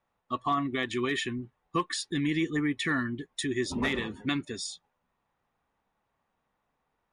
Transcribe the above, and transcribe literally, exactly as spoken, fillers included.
Upon graduation, Hooks immediately returned to his native Memphis.